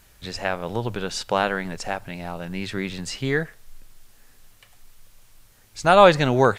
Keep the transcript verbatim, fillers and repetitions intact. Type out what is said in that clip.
just have a little bit of splattering that's happening out in these regions here. It's not always going to work.